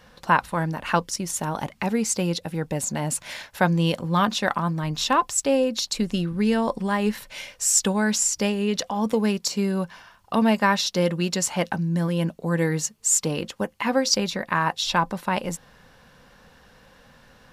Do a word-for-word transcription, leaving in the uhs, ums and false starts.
platform that helps you sell at every stage of your business, from the launch your online shop stage to the real life store stage, all the way to, oh my gosh, did we just hit a million orders stage? Whatever stage you're at, Shopify is